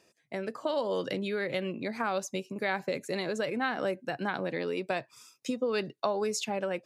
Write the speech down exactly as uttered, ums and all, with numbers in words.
in the cold and you were in your house making graphics. And it was like, not like that, not literally, but people would always try to like